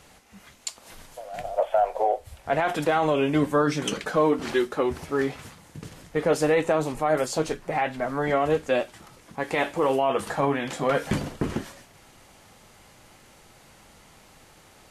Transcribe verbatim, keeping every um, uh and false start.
That'll sound cool. I'd have to download a new version of the code to do code three. Because that eight thousand five has such a bad memory on it that I can't put a lot of code into it.